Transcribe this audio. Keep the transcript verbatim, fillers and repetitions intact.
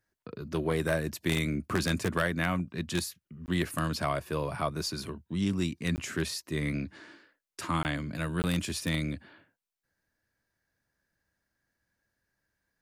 the way that it's being presented right now, it just reaffirms how I feel, how this is a really interesting time and a really interesting